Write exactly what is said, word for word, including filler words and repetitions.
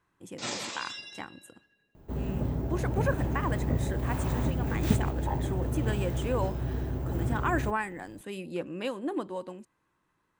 一些东西吧，这样子。嗯，不是不是很大的城市，它其实是一个蛮小的城市，我记得也只有可能像二十万人，所以也没有那么多东西。